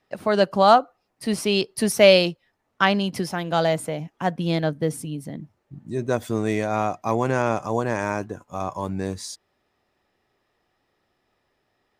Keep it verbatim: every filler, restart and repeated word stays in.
for the club to see to say, I need to sign Gallese at the end of this season. Yeah, definitely. Uh, I wanna I wanna add uh, on this.